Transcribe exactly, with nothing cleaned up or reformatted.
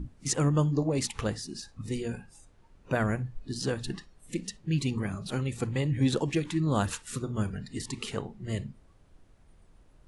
These are among the waste places of the earth, barren, deserted, fit meeting grounds only for men whose object in life for the moment is to kill men.